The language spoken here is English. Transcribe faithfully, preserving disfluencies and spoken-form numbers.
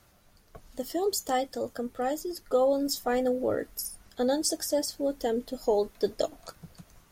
The film's title comprises Gowan's final words, an unsuccessful attempt to hold the dog.